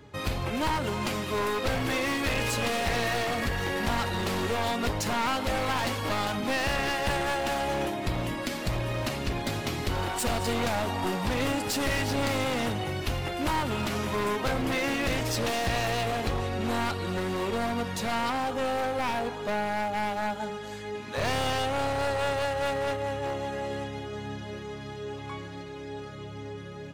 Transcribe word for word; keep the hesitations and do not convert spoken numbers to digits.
나로 누구를 미치해 나로 못하게 life on me 저지하고 미치지 나로 누구를 미치해 나로 못하게 life on me